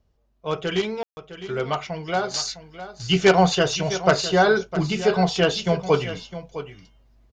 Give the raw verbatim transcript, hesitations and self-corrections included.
Hoteling, le marchand de glace, différenciation spatiale ou différenciation produit.